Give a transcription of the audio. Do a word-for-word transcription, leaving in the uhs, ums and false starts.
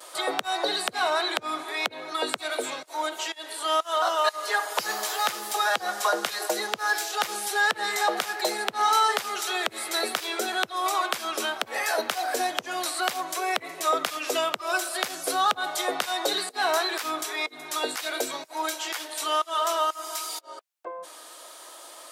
Тебя нельзя любить, но сердцу хочется. Я под шофе, подвезти на шоссе. Я проклинаю жизнь, нас не вернуть уже. Я так хочу забыть, но душа просится. Тебя нельзя любить, но сердцу хочется.